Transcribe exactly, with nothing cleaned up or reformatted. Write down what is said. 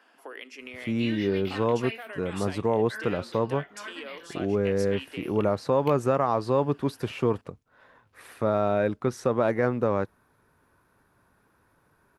for engineering. في Usually ضابط captured or مزروع cited وسط العصابة Ergo.to slash وفي investigate. والعصابة زرع ضابط وسط الشرطة. فالقصة بقى جامدة